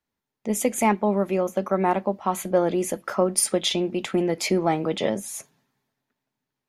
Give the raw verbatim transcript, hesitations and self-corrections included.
This example reveals the grammatical possibilities of code switching between the two languages.